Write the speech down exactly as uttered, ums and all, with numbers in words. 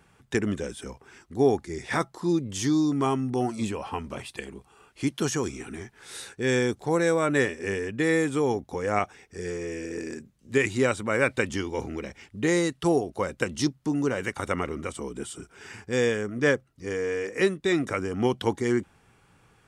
てるみたいですよ。合計ひゃくじゅうまんぼん以上販売しているヒット商品やね。えー、これはね、えー、冷蔵庫や、えー、で冷やす場合やったらじゅうごふんぐらい、冷凍庫やったらじゅっぷんぐらいで固まるんだそうです。えー、で、えー、炎天下でも溶け